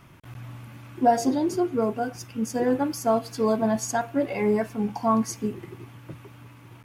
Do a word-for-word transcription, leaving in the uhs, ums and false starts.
Residents of Roebuck consider themselves to live in a separate area from Clongskeke.